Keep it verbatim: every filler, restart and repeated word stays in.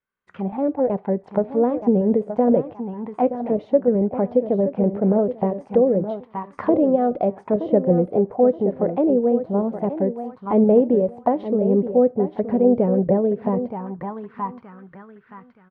can hamper efforts for flattening the stomach. Extra sugar in particular can promote fat storage. Cutting out extra sugar is important for any weight loss efforts and may be especially important for cutting down belly fat.